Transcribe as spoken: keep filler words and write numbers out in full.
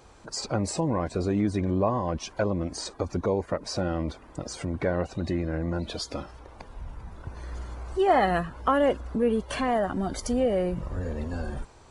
And songwriters are using large elements of the Goldfrapp sound. That's from Gareth Medina in Manchester. Yeah, I don't really care that much, do you? Not really, no.